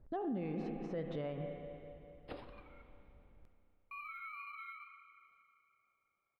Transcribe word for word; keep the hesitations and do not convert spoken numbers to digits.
No news, said Jane.